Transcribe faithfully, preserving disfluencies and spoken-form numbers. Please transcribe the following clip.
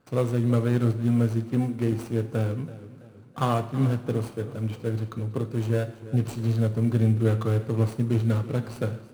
docela zajímavý rozdíl mezi tím gay světem a tím heterosvětem, když tak řeknu, protože mně přijde, že na tom Grindru jako je to vlastně běžná praxe.